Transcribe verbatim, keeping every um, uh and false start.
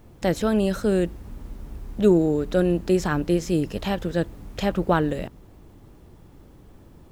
แต่ช่วงนี้คืออยู่จนตีสามตีสี่แทบทุกจะแทบทุกวันเลย